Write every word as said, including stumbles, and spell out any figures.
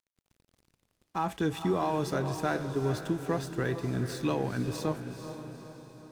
After a few hours I decided it was too frustrating and slow and the software